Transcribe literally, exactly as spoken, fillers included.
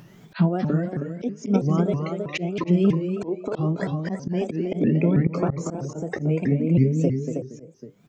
However, its melodic janky vocal has made it indoor clubs that made music.